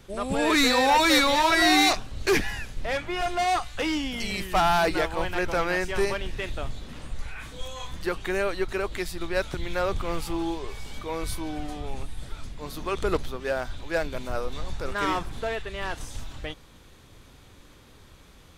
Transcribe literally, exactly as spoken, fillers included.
No uy, ser, uy, uy. ¡Envíenlo! Y, y falla completamente. Buen intento. Yo creo, yo creo que si lo hubiera terminado con su, con su, con su golpe, lo pues hubiera, hubieran ganado, ¿no? Pero no, quería... todavía tenías veinte.